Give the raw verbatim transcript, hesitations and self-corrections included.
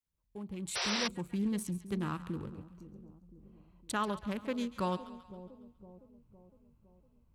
und haben das Spiel von vielen Seiten angeschaut. Charlotte Häfeli geht